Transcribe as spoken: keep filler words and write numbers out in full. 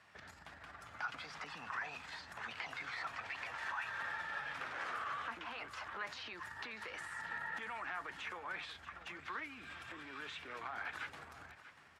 Stop just digging graves. We can do something. We can fight. I can't let you do this. You don't have a choice. You breathe and you risk your life.